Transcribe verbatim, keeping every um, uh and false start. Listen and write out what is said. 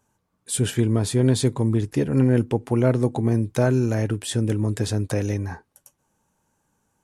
Sus filmaciones se convirtieron en el popular documental La erupción del Monte Santa Elena.